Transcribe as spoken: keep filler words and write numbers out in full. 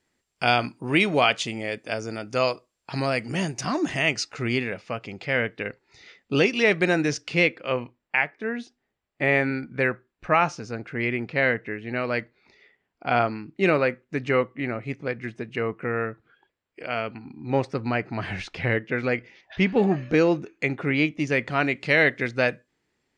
Um, rewatching it as an adult, I'm like, man, Tom Hanks created a fucking character. Lately, I've been on this kick of actors and their process on creating characters. You know, like, um, you know, like the joke. You know, Heath Ledger's the Joker. Um, most of Mike Myers' characters, like people who build and create these iconic characters that